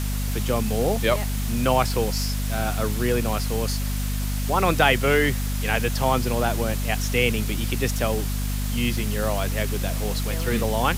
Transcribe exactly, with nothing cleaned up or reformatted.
for John Moore. Yep. yep. Nice horse. Uh, a really nice horse. One on debut. You know, the times and all that weren't outstanding, but you could just tell using your eyes how good that horse went through the line.